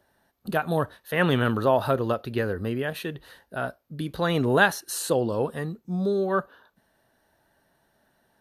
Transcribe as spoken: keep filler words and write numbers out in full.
Got more family members all huddled up together. Maybe I should uh, be playing less solo and more